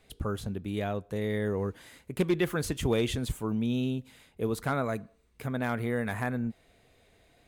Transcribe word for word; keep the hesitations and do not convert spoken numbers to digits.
person to be out there, or it could be different situations. For me, it was kind of like coming out here and I hadn't